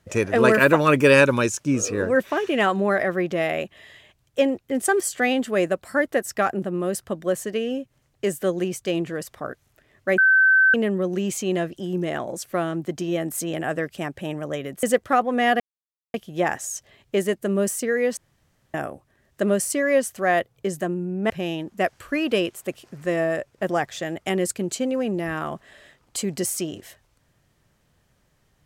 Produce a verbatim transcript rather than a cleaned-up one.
Like, I don't fi- want to get ahead of my skis here. We're finding out more every day. In in some strange way, the part that's gotten the most publicity is the least dangerous part, right? And releasing of emails from the D N C and other campaign-related. Is it problematic? Yes. Is it the most serious? No. The most serious threat is the campaign that predates the the election and is continuing now to deceive.